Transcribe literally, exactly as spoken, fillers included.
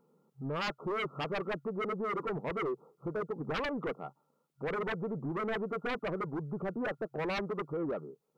না খেয়ে সাঁতার কাটতে গেলে যে এরকম হবে সেটাই তো জানারই কথা। পরের বার যদি ডুবে না যেতে চাও তাহলে বুদ্ধি খাটিয়ে একটা কলা অন্তত খেয়ে যাবে।